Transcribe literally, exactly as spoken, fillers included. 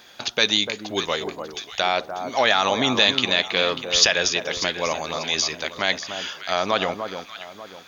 pedig, pedig kurva jó volt. Tehát ajánlom mindenkinek, szerezzétek meg valahonnan, nézzétek meg. Nagyon